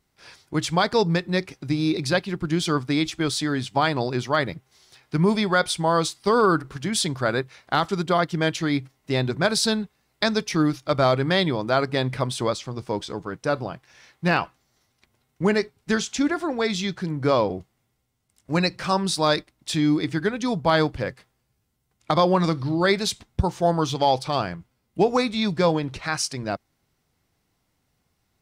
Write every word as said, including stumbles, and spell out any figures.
which Michael Mitnick, the executive producer of the H B O series Vinyl, is writing. The movie reps Mara's third producing credit after the documentary The End of Medicine and The Truth About Emmanuel. And that, again, comes to us from the folks over at Deadline. Now, when it there's two different ways you can go when it comes like to, if you're going to do a biopic about one of the greatest performers of all time, what way do you go in casting that?